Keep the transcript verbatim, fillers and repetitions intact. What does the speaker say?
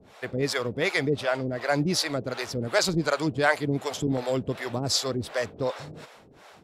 dei paesi europei che invece hanno una grandissima tradizione. Questo si traduce anche in un consumo molto più basso rispetto